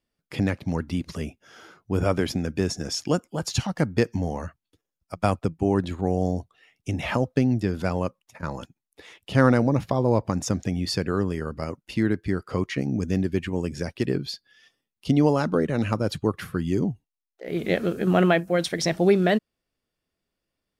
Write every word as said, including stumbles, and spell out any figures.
connect more deeply with others in the business. Let, let's talk a bit more about the board's role in helping develop talent. Karen, I want to follow up on something you said earlier about peer-to-peer coaching with individual executives. Can you elaborate on how that's worked for you? In one of my boards, for example, we mentor